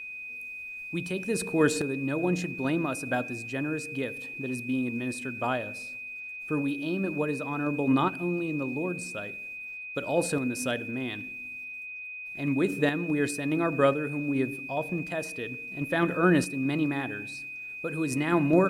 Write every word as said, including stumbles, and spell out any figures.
We take this course so that no one should blame us about this generous gift that is being administered by us, for we aim at what is honorable not only in the Lord's sight, but also in the sight of man. And with them we are sending our brother whom we have often tested and found earnest in many matters, but who is now more